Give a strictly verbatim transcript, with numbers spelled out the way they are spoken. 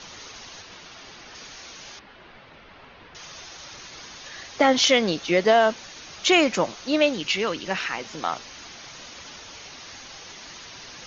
但是你觉得这种，因为你只有一个孩子嘛，